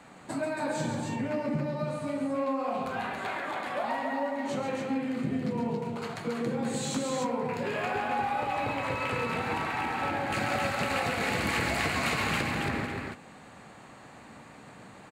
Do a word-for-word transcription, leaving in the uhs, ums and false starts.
Next, you know, for the Western world, I'm going to try to give you people the best show.